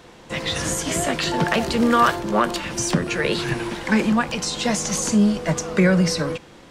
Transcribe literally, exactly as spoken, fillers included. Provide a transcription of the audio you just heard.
C-section. I do not want to have surgery. Right, you know what? It's just a C. That's barely surgery.